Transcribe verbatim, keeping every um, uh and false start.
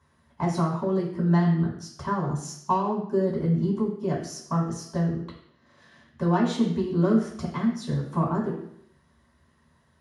As our holy commandments tell us, all good and evil gifts are bestowed. Though I should be loath to answer for others,